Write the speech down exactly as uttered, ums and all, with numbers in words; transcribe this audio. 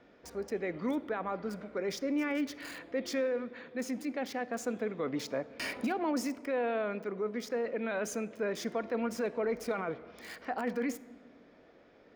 Dispoziție de grup, am adus bucureștenii aici, deci ne simțim ca și acasă în Târgoviște. Eu am auzit că în Târgoviște sunt și foarte mulți colecționari. Aș dori